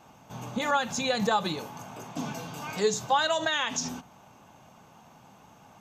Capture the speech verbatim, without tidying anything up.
here on T N W. His final match